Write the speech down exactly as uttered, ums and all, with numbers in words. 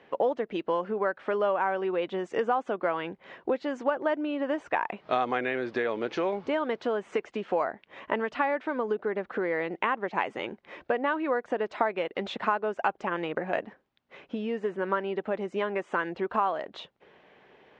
older people who work for low hourly wages is also growing, which is what led me to this guy. Uh, my name is Dale Mitchell. Dale Mitchell is sixty-four and retired from a lucrative career in advertising, but now he works at a Target in Chicago's Uptown neighborhood. He uses the money to put his youngest son through college.